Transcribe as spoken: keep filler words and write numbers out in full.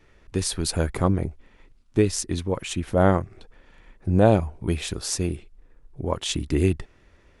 This was her coming. This is what she found. And now we shall see what she did.